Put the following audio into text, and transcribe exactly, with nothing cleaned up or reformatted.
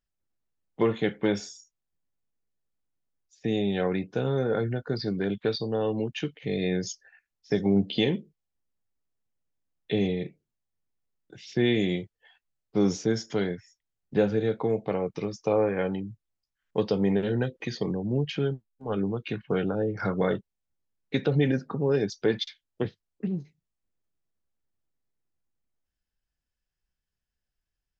Porque pues sí, ahorita hay una canción de él que ha sonado mucho que es Según quién. Eh, sí, entonces pues ya sería como para otro estado de ánimo. O también hay una que sonó mucho de Maluma que fue la de Hawái, que también es como de despecho.